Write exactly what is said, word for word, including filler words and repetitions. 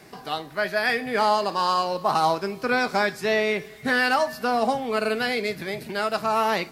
Dank, wij zijn nu allemaal behouden terug uit zee. En als de honger mij niet dwingt, nou dan ga ik